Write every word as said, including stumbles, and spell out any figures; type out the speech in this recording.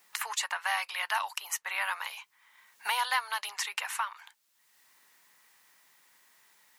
att fortsätta vägleda och inspirera mig. Men jag lämnar din trygga famn.